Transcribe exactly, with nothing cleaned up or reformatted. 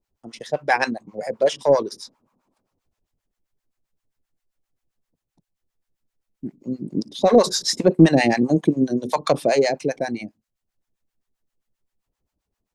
مش هاخبّي عنك، ما باحبهاش خالص. م م خلاص سيبك منها يعني، ممكن نفكّر في أي أكلة تانية.